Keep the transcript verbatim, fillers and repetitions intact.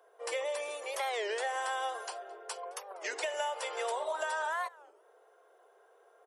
You can love me your whole life.